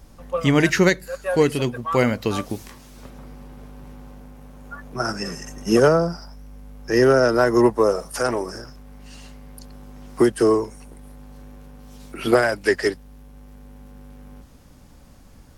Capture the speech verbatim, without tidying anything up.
Има ли човек, който да го поеме този клуб? Ами, има, има една група фенове, които знаят дека